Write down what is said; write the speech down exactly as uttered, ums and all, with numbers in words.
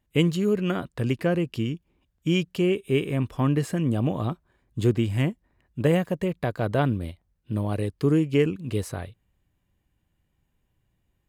NGO ᱨᱮᱱᱟᱜ ᱛᱟᱞᱤᱠᱟᱨᱮ ᱠᱤ E ᱠᱮ ᱮ ᱮᱢ foundation ᱧᱟᱢᱚᱜᱼᱟ, ᱡᱩᱫᱤ ᱦᱮᱸ ᱫᱟᱭᱟᱠᱟᱛᱮ ᱴᱟᱠᱟ ᱫᱟᱱ ᱢᱮ ᱾ ᱱᱚᱣᱟᱨᱮ ᱛᱩᱨᱩᱭᱜᱮᱞ ᱜᱮᱥᱟᱭ ।